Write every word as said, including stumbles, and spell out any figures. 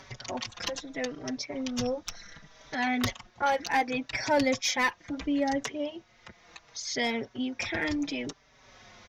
off because I don't want it anymore. And I've added colour chat for V I P, so you can do